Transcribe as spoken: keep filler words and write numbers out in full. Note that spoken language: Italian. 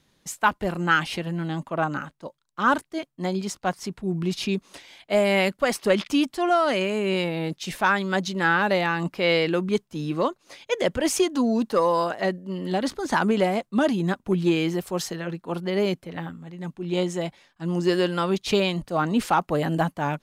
sta per nascere, non è ancora nato. Arte negli spazi pubblici. Eh, questo è il titolo e ci fa immaginare anche l'obiettivo, ed è presieduto, eh, la responsabile è Marina Pugliese, forse la ricorderete, la Marina Pugliese al Museo del Novecento anni fa, poi è andata